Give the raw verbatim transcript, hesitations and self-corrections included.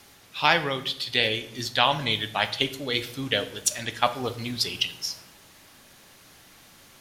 High Road today is dominated by takeaway food outlets and a couple of newsagents.